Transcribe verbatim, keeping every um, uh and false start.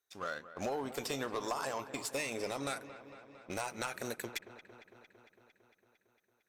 Right. The more we continue to rely on these things, and I'm not not knocking the computer.